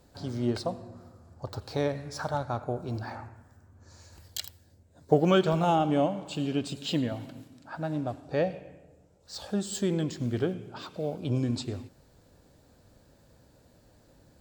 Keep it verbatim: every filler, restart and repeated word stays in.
하기 위해서 어떻게 살아가고 있나요? 복음을 전하며 진리를 지키며 하나님 앞에 설 수 있는 준비를 하고 있는지요?